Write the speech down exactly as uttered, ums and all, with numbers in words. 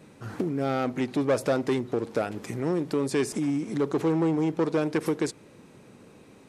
una amplitud bastante importante, ¿no? Entonces, y lo que fue muy, muy importante fue que